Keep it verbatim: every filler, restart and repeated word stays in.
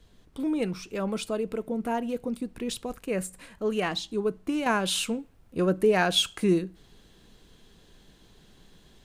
pelo menos é uma história para contar e é conteúdo para este podcast. Aliás, eu até acho, eu até acho que